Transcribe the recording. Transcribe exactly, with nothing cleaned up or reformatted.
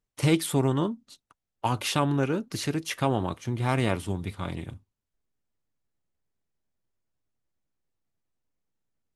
Tek sorunun akşamları dışarı çıkamamak. Çünkü her yer zombi kaynıyor.